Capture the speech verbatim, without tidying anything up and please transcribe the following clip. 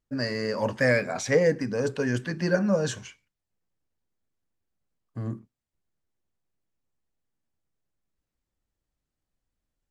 eh, Ortega y Gasset y todo esto. Yo estoy tirando de esos. Mm.